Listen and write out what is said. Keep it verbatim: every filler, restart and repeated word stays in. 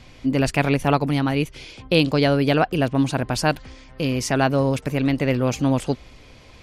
de las que ha realizado la Comunidad de Madrid en Collado Villalba, y las vamos a repasar. Eh, se ha hablado especialmente de los nuevos